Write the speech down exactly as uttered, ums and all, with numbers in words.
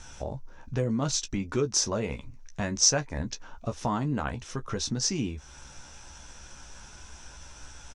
There must be good sleighing, and second, a fine night for Christmas Eve.